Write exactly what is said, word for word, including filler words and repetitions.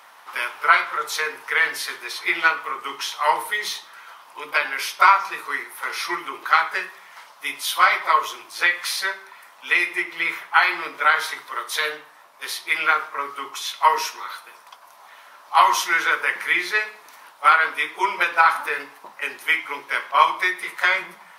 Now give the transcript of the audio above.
der drei Prozent Grenze des Inlandprodukts auf ist und eine staatliche Verschuldung hatte, die zweitausendsechs lediglich einunddreißig Prozent des Inlandprodukts ausmachte. Auslöser der Krise waren die unbedachte Entwicklung der Bautätigkeit